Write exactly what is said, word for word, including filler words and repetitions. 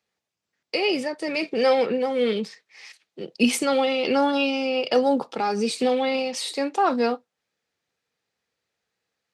É, exatamente, não não isso não é não é a longo prazo, isto não é sustentável.